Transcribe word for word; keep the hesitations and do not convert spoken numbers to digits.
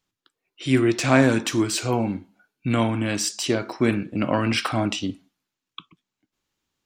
He retired to his home, known as Tiaquin, in Orange County.